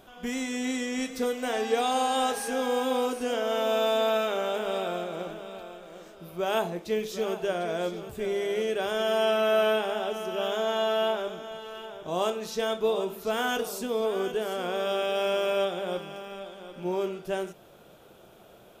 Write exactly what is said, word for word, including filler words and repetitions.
بی تو نیاسودم وه که شدم پیر از غم آن شب و فرسودم منتظر